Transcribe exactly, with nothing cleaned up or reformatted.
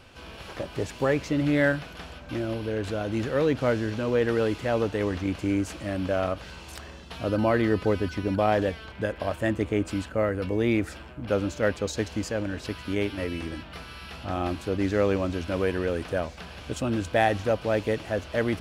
Got disc brakes in here. You know, there's uh, these early cars, there's no way to really tell that they were G Ts. And uh, uh, the Marti report that you can buy that, that authenticates these cars, I believe, doesn't start till sixty-seven or sixty-eight maybe even. Um, so these early ones, there's no way to really tell. This one is badged up like it, has everything.